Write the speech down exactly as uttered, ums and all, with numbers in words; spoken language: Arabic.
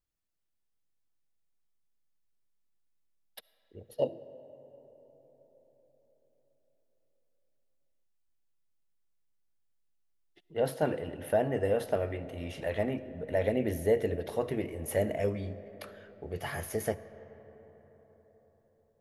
طب يا اسطى ال- الفن ده يا اسطى ما بينتهيش. الاغاني الاغاني بالذات اللي بتخاطب الانسان قوي وبتحسسك.